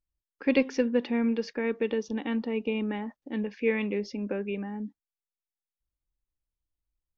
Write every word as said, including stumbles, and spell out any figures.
Critics of the term describe it as an anti-gay myth and a fear-inducing bogeyman.